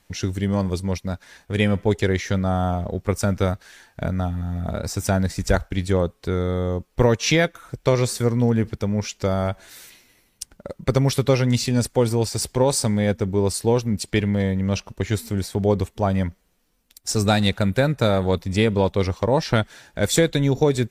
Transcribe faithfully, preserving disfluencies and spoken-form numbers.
лучших времен, возможно, время покера еще на, у процента на социальных сетях придет. Про чек тоже свернули, потому что, потому что тоже не сильно использовался спросом, и это было сложно. Теперь мы немножко почувствовали свободу в плане создания контента. Вот, идея была тоже хорошая. Все это не уходит